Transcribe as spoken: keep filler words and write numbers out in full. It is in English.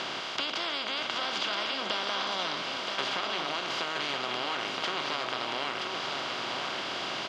Peter Idiot was driving Bella home. It was probably one thirty in the morning, two o'clock in the morning.